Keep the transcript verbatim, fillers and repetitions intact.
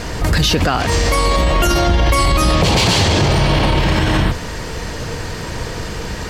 का शिकार।